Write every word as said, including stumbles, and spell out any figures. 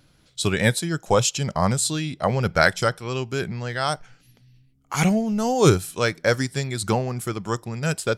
So to answer your question, honestly, I want to backtrack a little bit and like I I don't know if like everything is going for the Brooklyn Nets that